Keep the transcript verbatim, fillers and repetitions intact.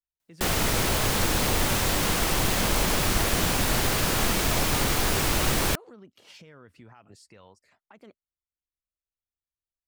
Is it? I don't really care if you have the skills. I can